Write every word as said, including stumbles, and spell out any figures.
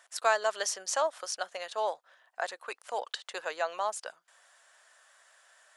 Squire Lovelace himself was nothing at all, at a quick thought to her young master.